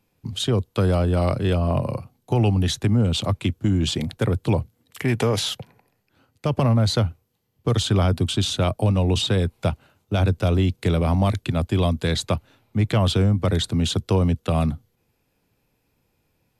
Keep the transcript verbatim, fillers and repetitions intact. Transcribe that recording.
sijoittaja ja, ja kolumnisti myös, Aki Pyysing. Tervetuloa. Kiitos. Tapana näissä pörssilähetyksissä on ollut se, että lähdetään liikkeelle vähän markkinatilanteesta. Mikä on se ympäristö, missä toimitaan